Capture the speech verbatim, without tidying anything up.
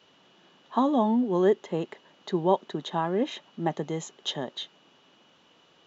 how long will it take to walk to Charis Methodist Church?